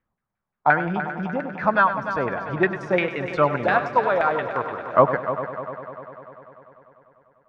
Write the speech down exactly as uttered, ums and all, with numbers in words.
I mean, he, he didn't come out and say that. He didn't say it in so many words. That's the way I interpret it. Okay. Okay.